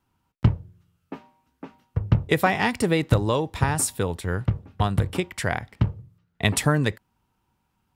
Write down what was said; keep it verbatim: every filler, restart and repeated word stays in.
If I activate the low pass filter on the kick track and turn the